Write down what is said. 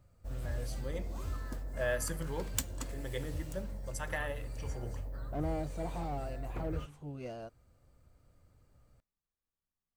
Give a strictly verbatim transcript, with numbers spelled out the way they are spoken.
اسمه ايه؟ آه سيفل وور، فيلم جميل جدا، بنصحك يعني تشوفه بكره. انا الصراحه يعني هحاول اشوفه يا